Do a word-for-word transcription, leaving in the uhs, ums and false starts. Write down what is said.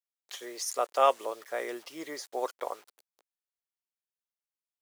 Tris la tablon kaj eldiris vorton.